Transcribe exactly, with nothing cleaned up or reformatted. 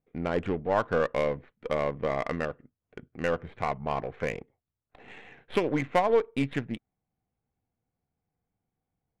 Nigel Barker of, of uh, America, America's Top Model fame. So we follow each of the